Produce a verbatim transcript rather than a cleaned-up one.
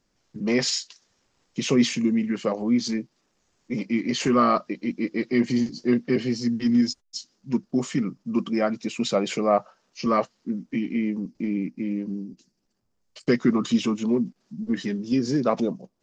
minces, qui sont issus de milieux favorisés, et, et, et cela invisibilise d'autres profils, d'autres réalités sociales, et cela, cela et, et, et, et fait que notre vision du monde devient biaisée d'après moi.